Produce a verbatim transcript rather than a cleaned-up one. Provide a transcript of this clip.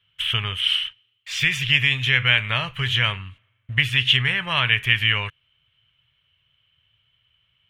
Siz gidince ben ne yapacağım? Bizi kime emanet ediyor?